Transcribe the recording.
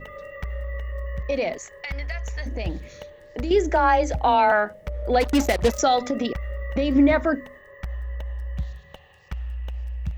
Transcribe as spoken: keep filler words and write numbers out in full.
It is. And that's the thing. These guys are, like you said, the salt of the earth. They've never